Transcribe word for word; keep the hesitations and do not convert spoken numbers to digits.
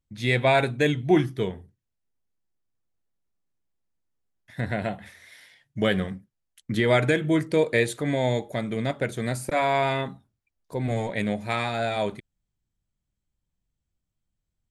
Llevar del bulto. Bueno, llevar del bulto es como cuando una persona está como enojada o